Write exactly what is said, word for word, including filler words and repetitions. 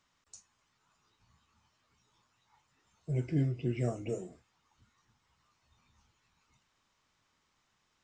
An appeal to John Doe.